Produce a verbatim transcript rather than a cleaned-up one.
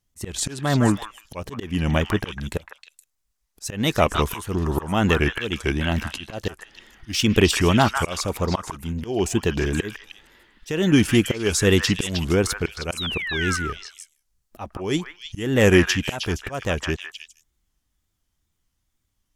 exersezi mai mult, cu atât devine mai puternică. Seneca, profesorul roman de retorică din antichitate, își impresiona clasa formată din două sute de elevi, cerându-i fiecare să recite un vers preferat dintr-o poezie. Apoi, el le recita pe toate acestea.